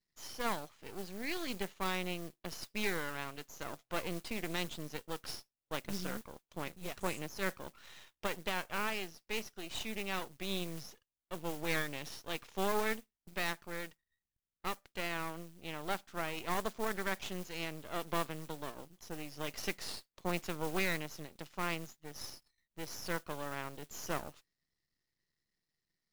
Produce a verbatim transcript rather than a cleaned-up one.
self. It was really defining a sphere around itself, but in two dimensions it looks like a mm-hmm. circle, point, yes. point in a circle. But that eye is basically shooting out beams of awareness, like forward, backward, up, down, you know, left, right, all the four directions and above and below. So these like six points of awareness, and it defines this this circle around itself.